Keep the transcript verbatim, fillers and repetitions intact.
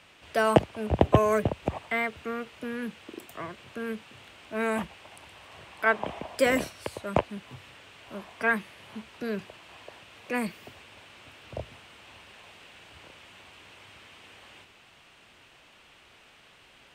the or this okay okay